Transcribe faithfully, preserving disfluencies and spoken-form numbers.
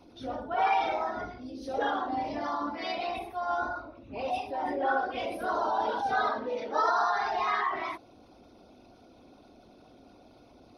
Yo puedo, yo me lo merezco, esto es lo que soy, yo me voy.